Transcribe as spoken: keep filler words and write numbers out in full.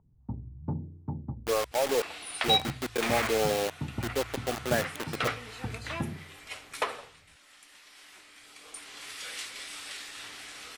modo l'ho vissuto in modo piuttosto complesso.